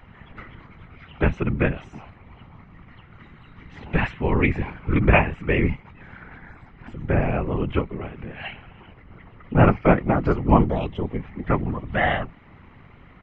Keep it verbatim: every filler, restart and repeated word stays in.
Best of the best. It's the best for a reason. We're the baddest, baby. That's a bad little joker right there. Matter of fact, not just one bad joker. We're talking about bad